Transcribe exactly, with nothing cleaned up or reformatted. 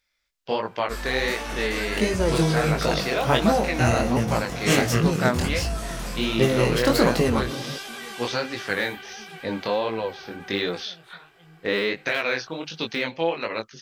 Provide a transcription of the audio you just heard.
por parte de, pues, a la sociedad, más que nada, ¿no? Para que esto cambie y logre ver, pues, cosas diferentes en todos los sentidos. Eh, te agradezco mucho tu tiempo, la verdad es